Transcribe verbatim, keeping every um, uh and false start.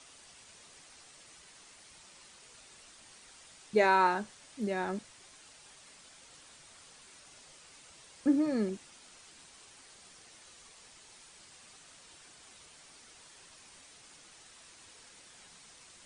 Yeah, yeah. Mhm.